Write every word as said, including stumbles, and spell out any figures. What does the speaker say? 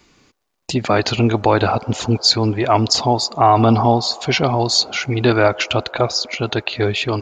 Die weiteren Gebäude hatten Funktionen wie Amtshaus, Armenhaus, Fischerhaus, Schmiedewerkstatt, Gaststätte, Kirche und